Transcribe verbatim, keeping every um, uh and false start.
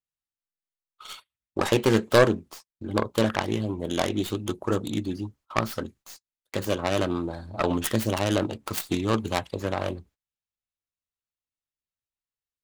وحتة الطرد اللي أنا قلت لك عليها إن اللعيب يصد الكرة بإيده دي حصلت كأس العالم، أو مش كأس العالم، التصفيات بتاعت كأس العالم.